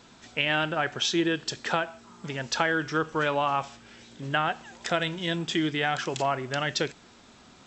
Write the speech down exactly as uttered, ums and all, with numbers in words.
and I proceeded to cut the entire drip rail off, not cutting into the actual body. Then I took